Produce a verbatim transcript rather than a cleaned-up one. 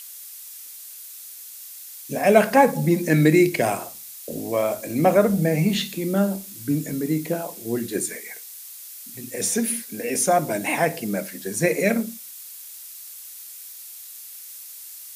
العلاقات بين أمريكا والمغرب ماهيش كما بين أمريكا والجزائر. للأسف العصابة الحاكمة في الجزائر